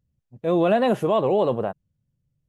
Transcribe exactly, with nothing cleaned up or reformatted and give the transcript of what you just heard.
呃，我连那个水爆头我都不担。